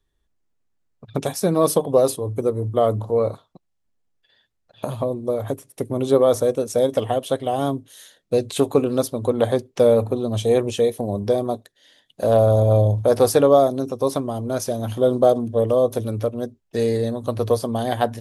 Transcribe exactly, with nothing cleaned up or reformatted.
هتحس ان هو ثقب اسود كده بيبلعك جواه. آه والله، حتة التكنولوجيا بقى سهلت سهلت الحياة بشكل عام. بقيت تشوف كل الناس من كل حتة، كل المشاهير مش شايفهم قدامك. آه بقت وسيلة بقى إن أنت تتواصل مع الناس، يعني خلال بقى الموبايلات الإنترنت، آه، ممكن تتواصل مع أي حد